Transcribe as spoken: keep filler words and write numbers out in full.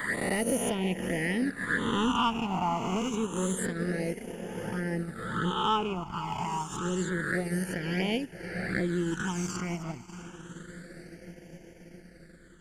That's a sonic fan. I'm talking about what does your voice sound like on an audio podcast? What does your brain say? Are you telling straight like